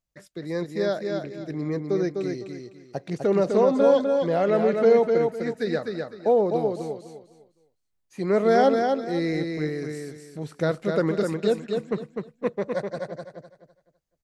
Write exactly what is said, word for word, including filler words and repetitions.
experiencia y el entendimiento de que, que aquí está aquí una sombra, sombra, me habla me muy feo, pero existe ya. O dos. dos. Si no es real, real eh, eh, pues buscar, buscar tratamiento psiquiátrico.